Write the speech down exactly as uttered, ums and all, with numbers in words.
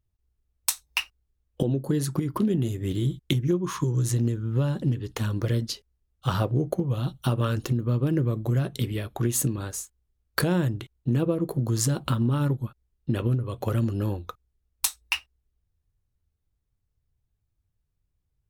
Omu kwezi kwa ikumi n'ebiri eby'obushubuzi nibiba nibitambura gye ahabw'okuba abantu nibaba nibagura ebya Krismasi kandi n'abarikuguza amarwa nabo nibakora munonga.